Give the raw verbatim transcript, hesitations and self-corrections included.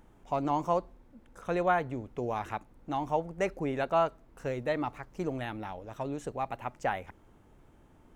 พอน้องเขาเขาเรียกว่าอยู่ตัวครับน้องเขาได้คุยแล้วก็เคยได้มาพักที่โรงแรมเราแล้วเขารู้สึกว่าประทับใจครับ